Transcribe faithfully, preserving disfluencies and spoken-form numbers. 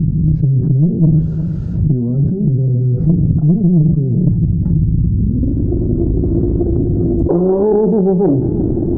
So if you want to, we gotta do this. I'm not gonna prove it. Oh,